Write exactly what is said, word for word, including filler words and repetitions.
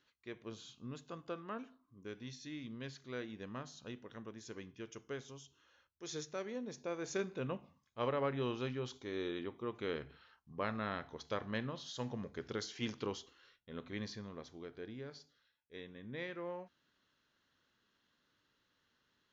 que pues no están tan mal, de D C y mezcla y demás. Ahí por ejemplo dice veintiocho pesos, pues está bien, está decente, ¿no? Habrá varios de ellos que yo creo que van a costar menos, son como que tres filtros en lo que viene siendo las jugueterías. En enero